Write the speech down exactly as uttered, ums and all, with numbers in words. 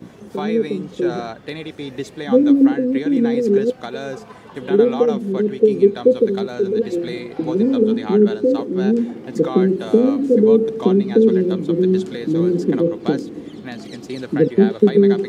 five inch uh, ten eighty p display on the front, really nice crisp colors. They've done a lot of uh, tweaking in terms of the colors and the display, both in terms of the hardware and software. It's got, uh, we worked with Corning as well in terms of the display, so it's kind of robust. And as you can see in the front, you have a five megapixel